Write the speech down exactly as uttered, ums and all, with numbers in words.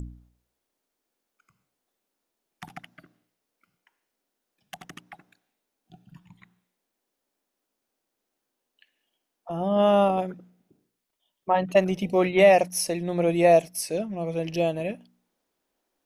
Ah, ma intendi tipo gli hertz, il numero di hertz? Una cosa del genere?